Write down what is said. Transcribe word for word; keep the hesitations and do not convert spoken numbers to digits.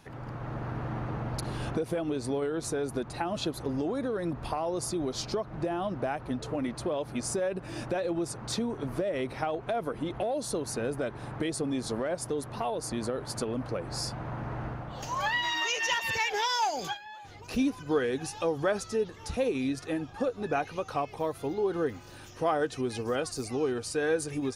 The family's lawyer says the township's loitering policy was struck down back in twenty twelve. He said that it was too vague. However, he also says that based on these arrests, those policies are still in place. We just came home. Keith Briggs arrested, tased, and put in the back of a cop car for loitering. Prior to his arrest, his lawyer says he was